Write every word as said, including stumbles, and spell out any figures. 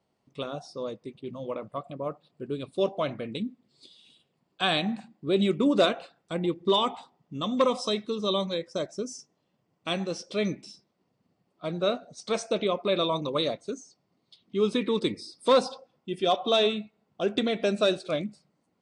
class, so I think you know what I'm talking about. We're doing a four point bending. And when you do that and you plot number of cycles along the x-axis and the strength and the stress that you applied along the y-axis, you will see two things. First, if you apply ultimate tensile strength,